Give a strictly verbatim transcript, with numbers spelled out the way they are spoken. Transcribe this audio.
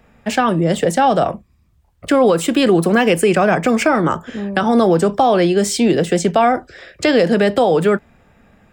上语言学校的，就是我去秘鲁总得给自己找点正事儿嘛、嗯、然后呢我就报了一个西语的学习班，这个也特别逗，就是